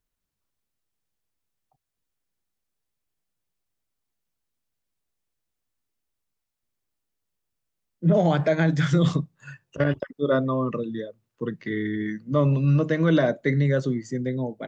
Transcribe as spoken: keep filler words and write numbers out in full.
No, a tan alto no. Tan alta altura no, en realidad, porque no, no, no tengo la técnica suficiente como para